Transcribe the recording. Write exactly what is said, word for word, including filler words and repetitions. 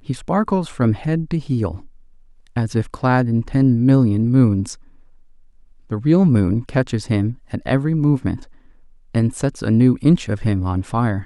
He sparkles from head to heel, as if clad in ten million moons. The real moon catches him at every movement and sets a new inch of him on fire.